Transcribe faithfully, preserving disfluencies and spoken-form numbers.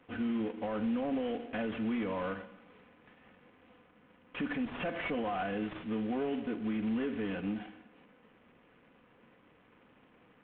who are normal as we are to conceptualize the world that we live in